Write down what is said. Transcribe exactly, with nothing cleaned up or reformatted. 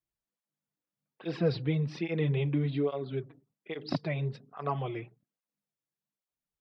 This has been seen in individuals with Epstein's anomaly.